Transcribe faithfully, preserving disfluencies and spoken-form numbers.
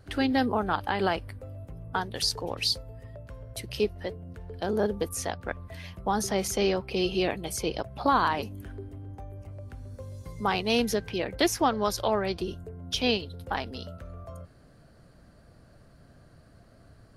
between them or not. I like underscores to keep it a little bit separate. Once I say okay here and I say apply, my names appear. This one was already changed by me.